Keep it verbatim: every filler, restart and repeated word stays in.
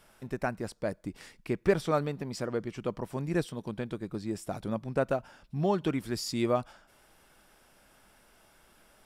tanti aspetti che personalmente mi sarebbe piaciuto approfondire e sono contento che così è stato. Una puntata molto riflessiva,